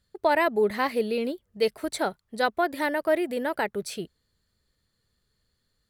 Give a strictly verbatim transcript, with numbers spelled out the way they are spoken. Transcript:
ମୁଁ ପରା ବୁଢ଼ା ହେଲିଣି, ଦେଖୁଛ, ଜପଧ୍ୟାନ କରି ଦିନ କାଟୁଛି ।